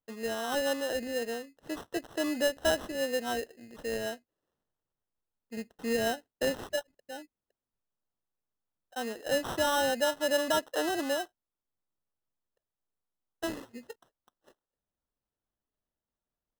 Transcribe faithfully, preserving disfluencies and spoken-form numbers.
Ya hayvanı ölüyorum. Fıstık fındık her şey olur hay şeye. Bitkiye. Eşyaya. Hani eşyaya da fırıldak denir mi?